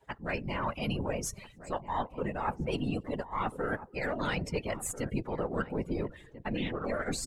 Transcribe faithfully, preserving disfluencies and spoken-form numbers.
right now anyways, so I'll put it off. Maybe you could offer airline tickets to people that work with you. I mean, there are